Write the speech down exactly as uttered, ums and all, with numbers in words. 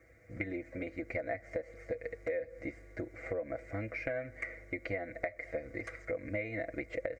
Believe me, you can access the, uh, this to, from a function. You can access this from main, which is